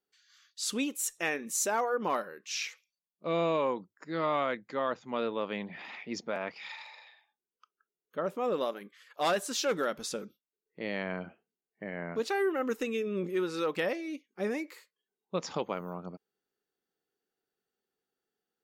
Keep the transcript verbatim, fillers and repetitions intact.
Sweets and Sour Marge. Oh, God, Garth Motherloving. He's back. Garth Motherloving. Oh, it's the sugar episode. Yeah, yeah. Which I remember thinking it was okay, I think. Let's hope I'm wrong about it.